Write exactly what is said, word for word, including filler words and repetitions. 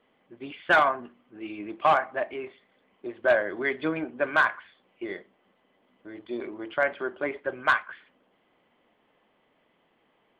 the sound, the the part that is is better. We're doing the max here. We're do we're trying to replace the max.